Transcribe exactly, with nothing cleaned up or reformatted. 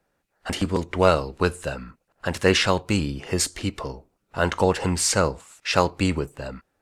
And he will dwell with them, and they shall be his people, and God himself shall be with them,